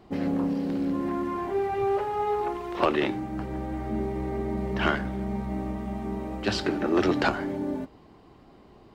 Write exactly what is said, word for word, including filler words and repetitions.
Claudine, time. Just give it a little time.